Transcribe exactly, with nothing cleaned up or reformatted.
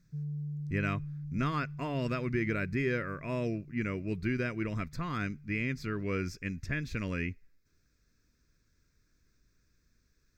You know, not, oh, that would be a good idea, or, oh, you know, we'll do that, we don't have time. The answer was intentionally,